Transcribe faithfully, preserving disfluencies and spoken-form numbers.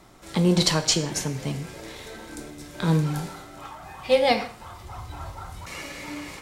I need to talk to you about something. Um... Hey there.